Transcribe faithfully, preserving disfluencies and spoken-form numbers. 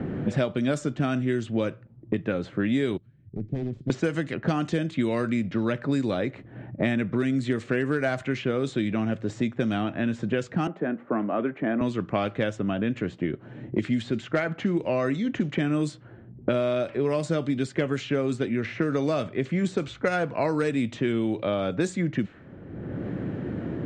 It's helping us a ton. Here's what it does for you. It takes specific content you already directly like, and it brings your favorite after shows so you don't have to seek them out, and it suggests content from other channels or podcasts that might interest you. If you subscribe to our YouTube channels, uh, it would also help you discover shows that you're sure to love. If you subscribe already to uh, this YouTube